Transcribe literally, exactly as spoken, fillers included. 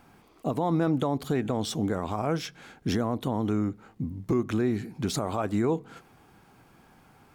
Avant même d'entrer dans son garage, j'ai entendu beugler de sa radio.